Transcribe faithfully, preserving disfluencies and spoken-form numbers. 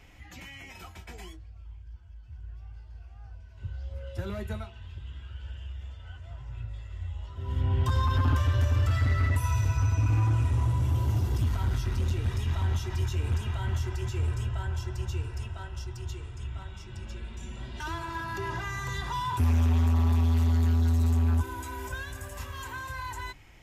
चल भाई चलो।